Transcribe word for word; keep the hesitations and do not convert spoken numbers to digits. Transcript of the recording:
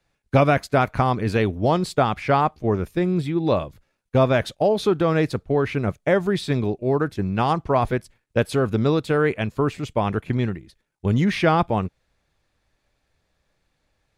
GovX dot com is a one-stop shop for the things you love. GovX also donates a portion of every single order to nonprofits that serve the military and first responder communities. When you shop on